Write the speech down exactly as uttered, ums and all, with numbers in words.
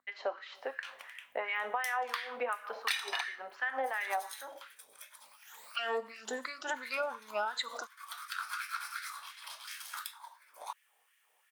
çalıştık. Yani bayağı yoğun bir hafta sonu geçirdim. Sen neler yaptın? Ee, güldür güldür biliyorum ya. Çok da